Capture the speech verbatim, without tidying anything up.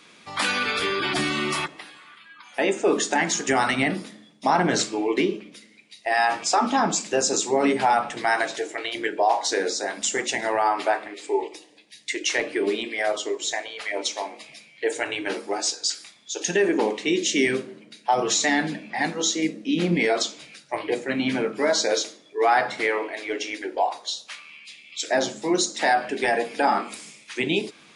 Hey folks, thanks for joining in. My name is Goldie, and sometimes this is really hard to manage different email boxes and switching around back and forth to check your emails or send emails from different email addresses. So today we will teach you how to send and receive emails from different email addresses right here in your Gmail box. So as a first step to get it done, we need